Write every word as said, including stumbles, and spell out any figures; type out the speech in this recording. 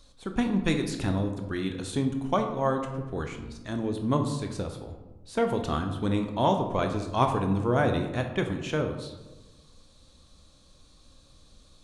Sir Peyton Pigott's kennel of the breed assumed quite large proportions and was most successful, several times winning all the prizes offered in the variety at different shows.